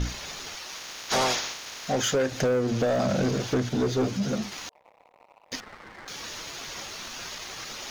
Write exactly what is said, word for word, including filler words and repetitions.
وشوية فلفل أسود.